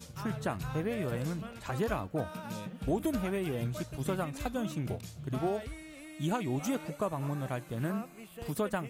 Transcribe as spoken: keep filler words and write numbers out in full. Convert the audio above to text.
출장, 해외여행은 자제를 하고 네. 모든 해외여행 시 부서장 사전 신고 그리고 이하 요주의 국가 방문을 할 때는 부서장